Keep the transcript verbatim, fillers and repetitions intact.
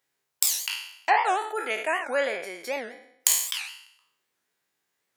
Eƒe ŋku ɖeka koe le dzedzem.